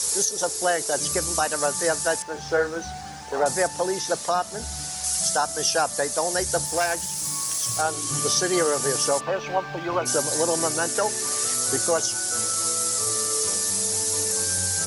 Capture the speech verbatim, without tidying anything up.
This is a flag that's given by the Revere Veterans Service, the Revere Police Department, Stop and Shop. They donate the flags on the city of Revere. So here's one for you as a little memento, because